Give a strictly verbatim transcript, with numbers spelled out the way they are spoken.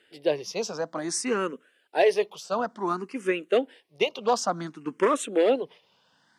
das licenças é para esse ano. A execução é para o ano que vem. Então, dentro do orçamento do próximo ano,